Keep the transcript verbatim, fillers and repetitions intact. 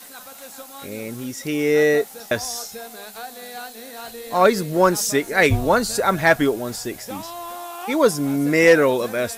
And he's hit. Yes. Oh, he's one sixty. Hey, one. I'm happy with one sixties. He was middle of S.